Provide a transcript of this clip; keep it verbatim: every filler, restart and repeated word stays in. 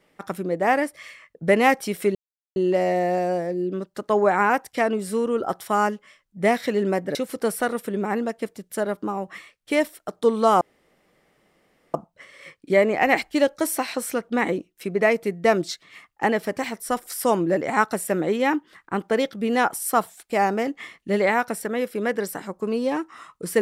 في مدارس، بناتي في المتطوعات كانوا يزوروا الأطفال داخل المدرسة، شوفوا تصرف المعلمة كيف تتصرف معه، كيف الطلاب. يعني أنا أحكي لك قصة حصلت معي في بداية الدمج. أنا فتحت صف صم للإعاقة السمعية عن طريق بناء صف كامل للإعاقة السمعية في مدرسة حكومية،